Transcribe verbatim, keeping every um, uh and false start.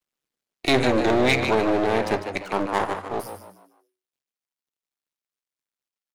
Even the weak when united become powerful.